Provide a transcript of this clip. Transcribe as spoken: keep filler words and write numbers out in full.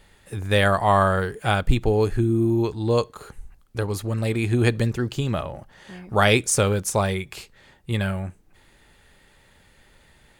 There are uh, people who look, there was one lady who had been through chemo, right? right? So it's like, you know,